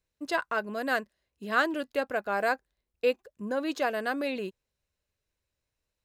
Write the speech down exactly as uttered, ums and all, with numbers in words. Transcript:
च्या आगमनान ह्या नृत्य प्रकाराक एक नवी चालना मेळ्ळी.